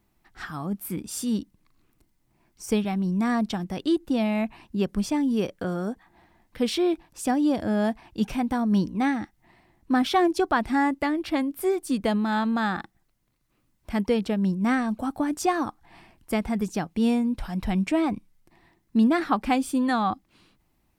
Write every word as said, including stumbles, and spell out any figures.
好仔细。虽然米娜长得一点儿也不像野鹅，可是小野鹅一看到米娜，马上就把她当成自己的妈妈。它对着米娜呱呱叫，在她的脚边团团转。米娜好开心哦，